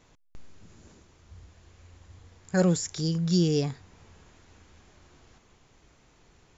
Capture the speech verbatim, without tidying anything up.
русские геи